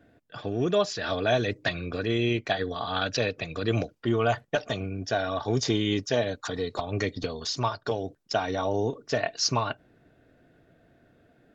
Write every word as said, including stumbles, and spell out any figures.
好多時候咧，你定嗰啲計劃啊，即係定嗰啲目標咧，一定就好似即係佢哋講嘅叫做 SMART goal，就係有即係 SMART。